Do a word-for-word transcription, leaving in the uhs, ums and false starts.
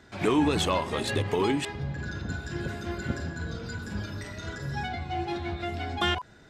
Duas horas depois...